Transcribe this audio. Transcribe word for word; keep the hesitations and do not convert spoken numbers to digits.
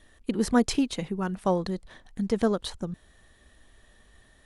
It was my teacher who unfolded and developed them.